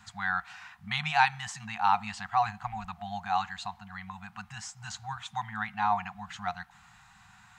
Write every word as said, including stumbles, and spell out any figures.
where maybe I'm missing the obvious. I probably could come up with a bowl gouge or something to remove it, but this this works for me right now, and it works rather